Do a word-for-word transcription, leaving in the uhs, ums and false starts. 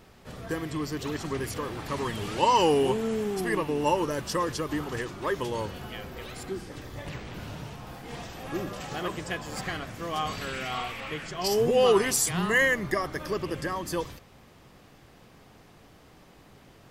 them into a situation where they start recovering low. Ooh. Speaking of low, that charge up being able to hit right below. Yeah, yeah. Scoop. Ooh. Lemon Contention just kind of throw out her uh, big. Oh Whoa! This God. man got the clip of the down tilt.